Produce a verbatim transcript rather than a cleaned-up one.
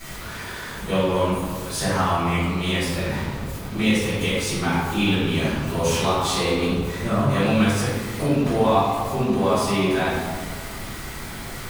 jolloin sehän on niin miesten, miesten keksimä ilmiö, tuo slut-shaming. Ja mun mielestä se kumpuaa, kumpuaa siitä,